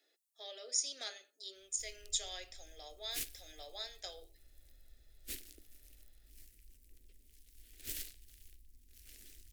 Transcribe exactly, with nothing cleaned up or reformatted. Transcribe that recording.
何老師問現正在銅鑼灣銅鑼灣道。